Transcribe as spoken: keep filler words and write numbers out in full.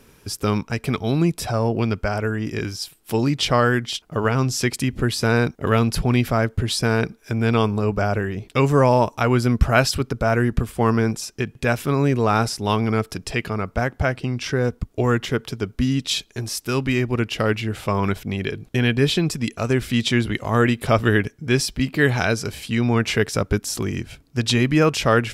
system, I can only tell when the battery is fully charged, around sixty percent, around twenty-five percent, and then on low battery. Overall, I was impressed with the battery performance. It definitely lasts long enough to take on a backpacking trip or a trip to the beach and still be able to charge your phone if needed. In addition to the other features we already covered, this speaker has a few more tricks up its sleeve. The J B L Charge